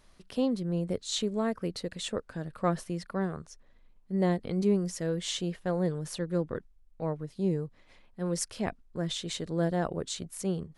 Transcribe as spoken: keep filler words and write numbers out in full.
It came to me that she likely took a shortcut across these grounds, and that in doing so she fell in with Sir Gilbert, or with you, and was kept lest she should let out what she'd seen.